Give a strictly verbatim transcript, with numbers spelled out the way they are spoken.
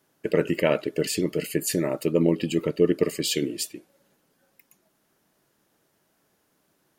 È praticato e persino perfezionato da molti giocatori professionisti.